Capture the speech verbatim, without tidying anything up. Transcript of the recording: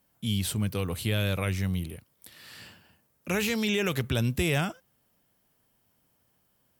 y su metodología de Reggio Emilia. Reggio Emilia lo que plantea